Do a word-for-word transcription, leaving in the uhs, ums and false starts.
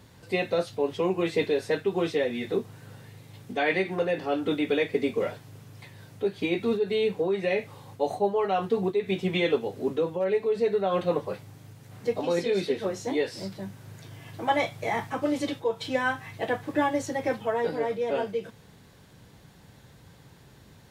এটা স্পন্সৰ কৰিছে এটা এক্সেপ্ট কৰিছে আইডিয়াটো ডাইৰেক্ট মানে ধানটো দি পেলাই খেতি কৰা তো সেইটো যদি হৈ যায় অসমৰ নামটো গোটেই পৃথিৱীয়ে ল'ব উদ্ধৱ বৰালে কৈছে এইটো ডাঙৰ কথা নহয় আমাৰ এইটো হৈছে ইয়েস মানে আপুনি যদি কঠিয়া এটা ফুটাৰ নিচিনাকে ভৰাই ভৰাই দিয়ে এডাল দি